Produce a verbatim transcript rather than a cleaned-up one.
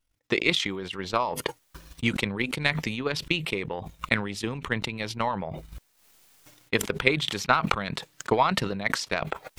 The issue is resolved. You can reconnect the U S B cable and resume printing as normal. If the page does not print, go on to the next step.